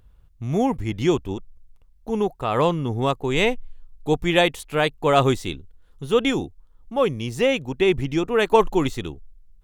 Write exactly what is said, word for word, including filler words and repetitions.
মোৰ ভিডিঅ'টোত কোনো কাৰণ নোহোৱাকৈয়ে কপিৰাইট ষ্ট্ৰাইক কৰা হৈছিল যদিও মই নিজেই গোটেই ভিডিঅ'টো ৰেকৰ্ড কৰিছিলোঁ।